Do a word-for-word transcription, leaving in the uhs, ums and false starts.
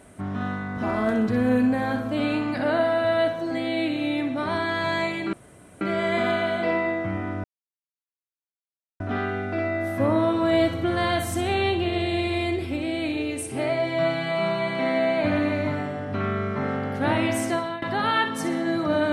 Ponder nothing earthly minded, for with blessing in his hand, Christ our